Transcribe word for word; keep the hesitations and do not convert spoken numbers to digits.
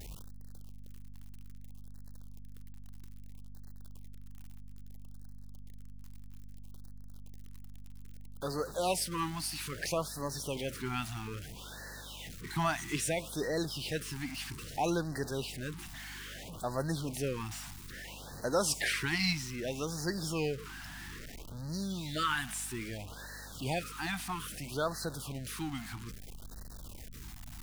Also erstmal musste ich verkraften, was ich da gerade gehört habe. Guck mal, ich sag dir ehrlich, ich hätte wirklich mit allem gerechnet, aber nicht mit sowas. Also das ist crazy, also das ist wirklich so, niemals, Digga. Die hat einfach die Grabstätte von dem Vogel kaputt